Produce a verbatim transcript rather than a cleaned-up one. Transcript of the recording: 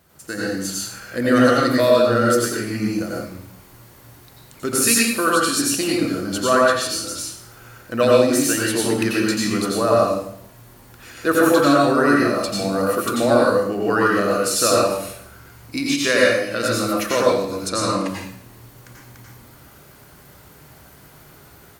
things, and your Heavenly Father knows that you need them. But seek first his kingdom and his righteousness, and all these things will be given to you as well. Therefore do not worry about tomorrow, for tomorrow will worry about itself. Each day has enough trouble of its own.